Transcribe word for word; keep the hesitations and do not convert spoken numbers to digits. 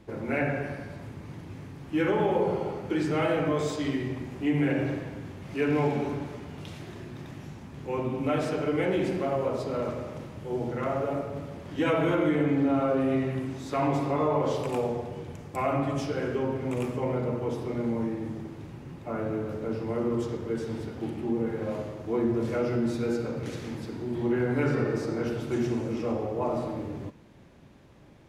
Ne? Jer ovo priznanje nosi ime jednog od najsavremenijih stvaralaca ovog grada. Ja verujem da i samo stvaralaštvo Antića je doprinelo tome da postanemo i, ajde da kažemo, evropska predstavnica kulture. Ja volim da kažem i svetska predstavnica kulture, jer ne znam da se nešto slično održava u Laziji.